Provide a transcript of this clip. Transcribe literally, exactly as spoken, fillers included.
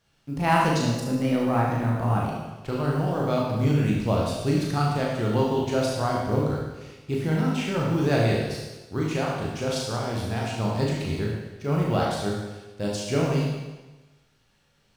pathogens when they arrive in our body. To learn more about Immunity Plus, please contact your local Just Thrive broker. If you're not sure who that is, reach out to Just Thrive's national educator, Joni Blackster. That's Joni